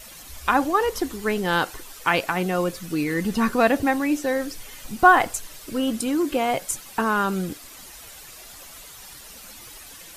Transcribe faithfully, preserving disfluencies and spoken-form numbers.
I wanted to bring up, I, I know it's weird to talk about if memory serves, but we do get, um,